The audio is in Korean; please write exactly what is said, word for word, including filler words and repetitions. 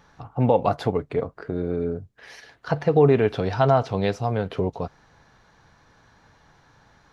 한번 맞춰볼게요. 그 카테고리를 저희 하나 정해서 하면 좋을 것 같아요.